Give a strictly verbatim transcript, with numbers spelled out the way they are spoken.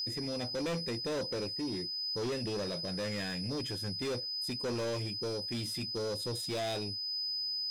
hicimos una colecta y todo, pero sí, fue bien dura la pandemia en muchos sentidos, psicológico, físico, social.